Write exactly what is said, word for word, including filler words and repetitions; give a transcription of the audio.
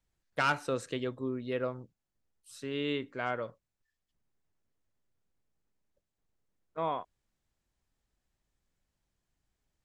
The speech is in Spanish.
casos que ya ocurrieron. Sí, claro. No,